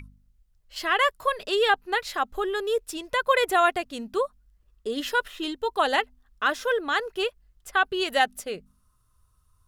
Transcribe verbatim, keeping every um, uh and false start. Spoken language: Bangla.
সারাক্ষণ এই আপনার সাফল্য নিয়ে চিন্তা করে যাওয়াটা কিন্তু এইসব শিল্পকলার আসল মানকে ছাপিয়ে যাচ্ছে।